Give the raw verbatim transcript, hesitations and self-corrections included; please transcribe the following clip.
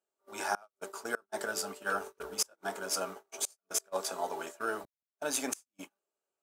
we have the clear mechanism here, the reset mechanism, just the skeleton all the way through. And as you can see,